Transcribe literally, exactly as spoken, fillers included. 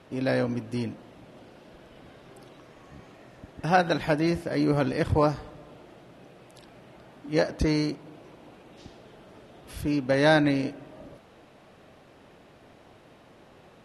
إلى يوم الدين. هذا الحديث أيها الإخوة يأتي في بيان